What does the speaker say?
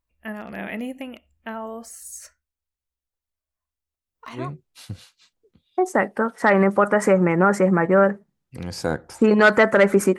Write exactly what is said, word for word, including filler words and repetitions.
I don't know. Anything else? I don't. Exacto. O sea, y no importa si es menor, si es mayor. Exacto. Si no te atrae físi-